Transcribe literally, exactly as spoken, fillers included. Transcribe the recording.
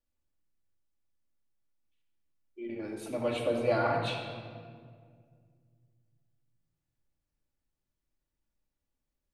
Esse negócio de fazer arte.